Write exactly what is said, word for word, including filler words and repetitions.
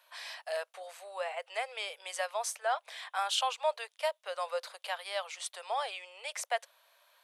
euh, pour vous, Adnan, mais, mais avant cela, un changement de cap dans votre carrière, justement, et une expatriation